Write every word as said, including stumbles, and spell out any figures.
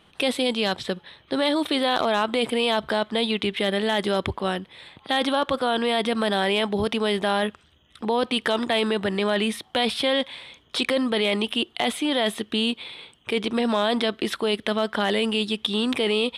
कैसे हैं जी आप सब। तो मैं हूँ फ़िज़ा और आप देख रहे हैं आपका अपना यूट्यूब चैनल लाजवाब पकवान। लाजवाब पकवान में आज हम बना रहे हैं बहुत ही मज़ेदार, बहुत ही कम टाइम में बनने वाली स्पेशल चिकन बिरयानी की ऐसी रेसिपी कि जब मेहमान जब इसको एक दफ़ा खा लेंगे, यकीन करें